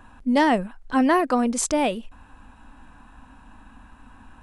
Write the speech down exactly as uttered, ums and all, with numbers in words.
No, I'm not going to stay.